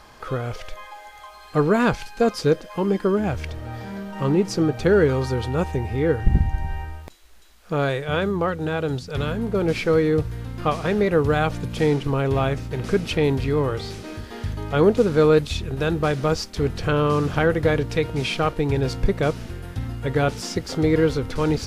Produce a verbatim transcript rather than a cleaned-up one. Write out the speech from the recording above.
Craft. A raft! That's it! I'll make a raft. I'll need some materials. There's nothing here. Hi, I'm Martin Adams, and I'm going to show you how I made a raft that changed my life and could change yours. I went to the village and then by bus to a town, hired a guy to take me shopping in his pickup. I got six meters of twenty